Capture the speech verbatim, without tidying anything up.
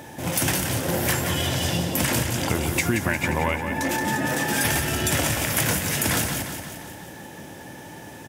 There's a tree branch in the way.